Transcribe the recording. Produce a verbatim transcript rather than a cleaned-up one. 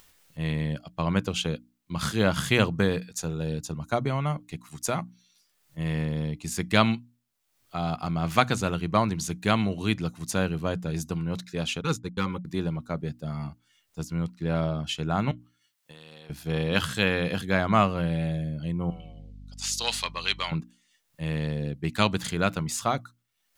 הפרמטר שמכריע הכי הרבה אצל, אצל מכבי העונה, כקבוצה, כי זה גם, המאבק הזה על הריבאונדים, זה גם מוריד לקבוצה היריבה את ההזדמנויות קליעה שלה, זה גם מגדיל למכבי את ההזדמנויות קליעה שלנו, ואיך איך גיא אמר, היינו קטסטרופה בריבאונד, בעיקר בתחילת המשחק,